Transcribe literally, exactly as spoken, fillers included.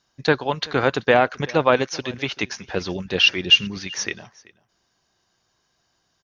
Hintergrund gehörte Berg mittlerweile zu den wichtigsten Personen der schwedischen Musikszene.